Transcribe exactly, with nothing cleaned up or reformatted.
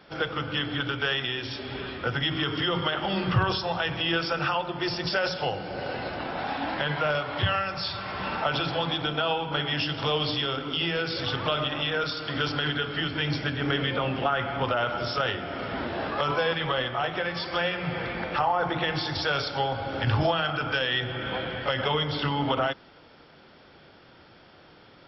I could give you today is uh, to give you a few of my own personal ideas on how to be successful. And uh, parents, I just want you to know, maybe you should close your ears, you should plug your ears, because maybe there are a few things that you maybe don't like what I have to say. But anyway, I can explain how I became successful and who I am today by going through what I